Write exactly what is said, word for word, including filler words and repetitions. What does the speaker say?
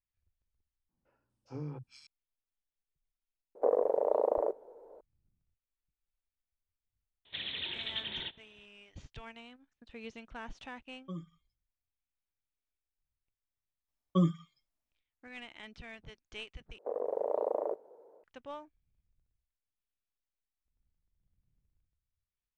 And the store name, since we're using class tracking. Mm. Mm. We're going to enter the date that the deductible.